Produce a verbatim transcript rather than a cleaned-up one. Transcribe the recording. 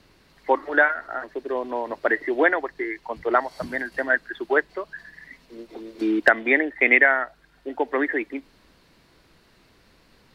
fórmula a nosotros no, nos pareció bueno porque controlamos también el tema del presupuesto y, y también genera un compromiso distinto.